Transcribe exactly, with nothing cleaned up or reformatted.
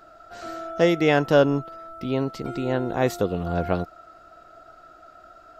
Hey, D'Anton. D'Anton, D'Anton. I still don't know how to pronounce.